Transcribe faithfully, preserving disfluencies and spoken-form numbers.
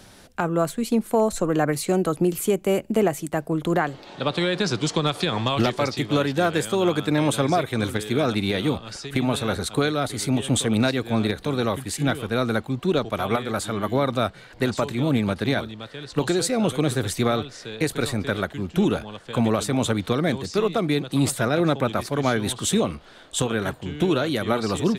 Habló a Swissinfo sobre la versión dos mil siete de la cita cultural. La particularidad es todo lo que tenemos al margen del festival, diría yo. Fuimos a las escuelas, hicimos un seminario con el director de la Oficina Federal de la Cultura para hablar de la salvaguarda del patrimonio inmaterial. Lo que deseamos con este festival es presentar la cultura, como lo hacemos habitualmente, pero también instalar una plataforma de discusión sobre la cultura y hablar de los grupos